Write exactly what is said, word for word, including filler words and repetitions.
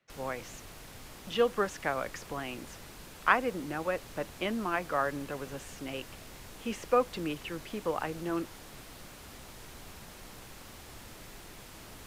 voice. Jill Briscoe explains, I didn't know it, but in my garden there was a snake. He spoke to me through people I'd known